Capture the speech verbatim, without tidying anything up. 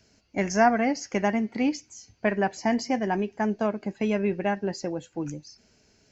Els arbres quedaren trists per l'absència de l'amic cantor que feia vibrar les seves fulles.